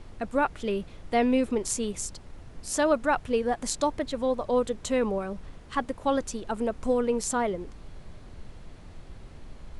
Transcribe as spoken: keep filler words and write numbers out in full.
Abruptly, their movement ceased, so abruptly that the stoppage of all the ordered turmoil had the quality of an appalling silence.